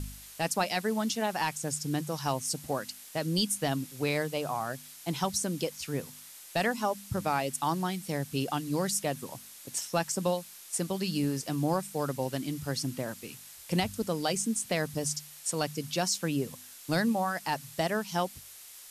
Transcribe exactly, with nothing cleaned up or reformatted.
That's why everyone should have access to mental health support that meets them where they are and helps them get through. BetterHelp provides online therapy on your schedule. It's flexible, simple to use, and more affordable than in-person therapy. Connect with a licensed therapist selected just for you. Learn more at better help